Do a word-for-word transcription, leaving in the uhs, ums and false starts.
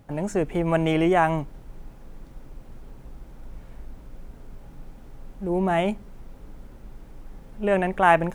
หนังสือพิมพ์วันนี้หรือยังรู้ไหมเรื่องนั้นกลายเป็น